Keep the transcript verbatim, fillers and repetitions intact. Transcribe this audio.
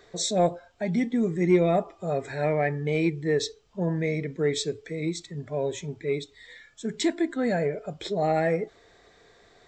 So I did do a video up of how I made this homemade abrasive paste and polishing paste. So typically I apply